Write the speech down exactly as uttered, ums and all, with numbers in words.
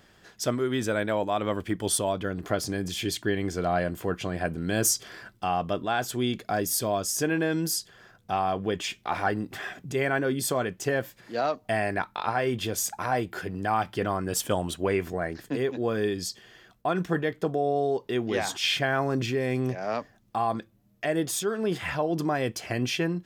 Some movies that I know a lot of other people saw during the press and industry screenings that I unfortunately had to miss. Uh, but last week I saw Synonyms, uh, which I, Dan, I know you saw it at TIFF. Yep. And I just, I could not get on this film's wavelength. It was unpredictable. It was yeah. challenging. Yep. Um, and it certainly held my attention.